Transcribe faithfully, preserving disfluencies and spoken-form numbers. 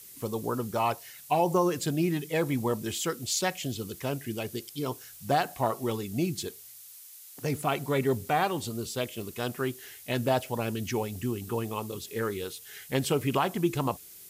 for the Word of God, although it's needed everywhere, but there's certain sections of the country that I think, you know, that part really needs it. They fight greater battles in this section of the country, and that's what I'm enjoying doing, going on those areas. And so if you'd like to become a